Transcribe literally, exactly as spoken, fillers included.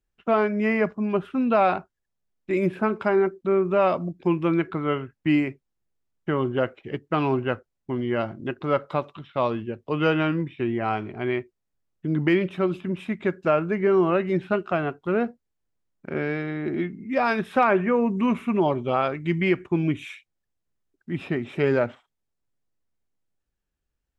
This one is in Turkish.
niye yapılmasın da işte insan kaynakları da bu konuda ne kadar bir şey olacak, etmen olacak bu konuya, ne kadar katkı sağlayacak. O da önemli bir şey yani. Hani çünkü benim çalıştığım şirketlerde genel olarak insan kaynakları e, yani sadece o dursun orada gibi yapılmış bir şey şeyler.